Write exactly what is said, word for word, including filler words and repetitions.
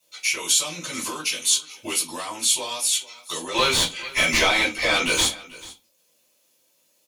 show some convergence with ground sloths, gorillas, and giant pandas.